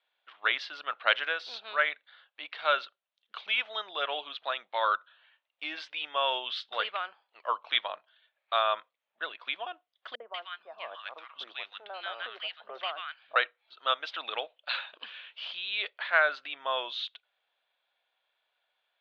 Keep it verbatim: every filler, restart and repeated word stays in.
racism and prejudice, mm-hmm. right? Because Cleveland Little, who's playing Bart, is the most like Cleavon. or Cleavon. Um, really, Cleavon? Cleavon. Yeah, yeah. Oh, I thought it was Cleveland. No, no, no, Cleavon. Cleavon. Right, uh, Mister Little. He has the most